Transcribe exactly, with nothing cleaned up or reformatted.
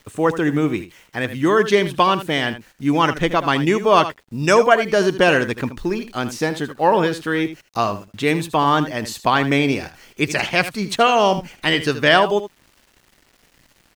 the four thirty movie. And if you're a James Bond fan, you want to pick up my new book, Nobody Does It Better, The Complete Uncensored Oral History of James Bond and Spy Mania. It's a hefty tome, and it's available